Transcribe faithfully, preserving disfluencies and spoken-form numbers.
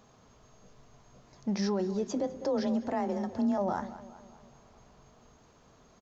джой я тебя тоже неправильно поняла